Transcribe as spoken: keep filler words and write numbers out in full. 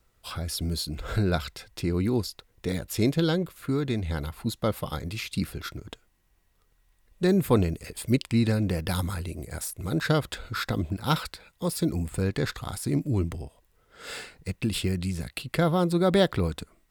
heißen müssen, lacht Theo Joost, der jahrzehntelang für den Herner Fußballverein die Stiefel schnürte. Denn von den elf Mitgliedern der damaligen ersten Mannschaft stammten acht aus dem Umfeld der Straße im Uhlenbruch. Etliche dieser Kicker waren sogar Bergleute.